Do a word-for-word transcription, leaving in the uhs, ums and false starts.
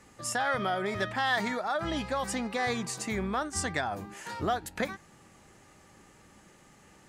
ceremony, the pair who only got engaged two months ago looked pic-